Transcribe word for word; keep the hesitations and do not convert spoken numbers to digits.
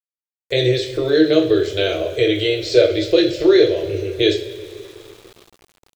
And his career numbers now in a game seven, he's played three of them. Mm-hmm. His